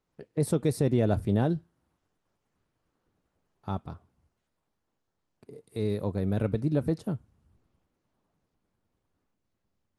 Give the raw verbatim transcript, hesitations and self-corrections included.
¿Eso qué sería la final? Apa. Eh, ok, ¿me repetís la fecha?